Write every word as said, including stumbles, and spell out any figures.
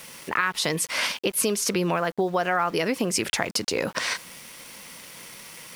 options. It seems to be more like, well, what are all the other things you've tried to do?